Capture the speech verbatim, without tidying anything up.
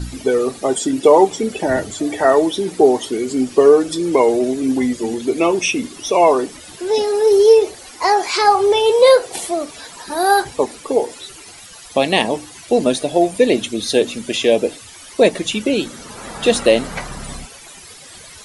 There, I've seen dogs and cats and cows and horses and birds and moles and weasels, but no sheep. Sorry. Will you uh, help me look for her? Of course. By now, almost the whole village was searching for Sherbet. Where could she be? Just then,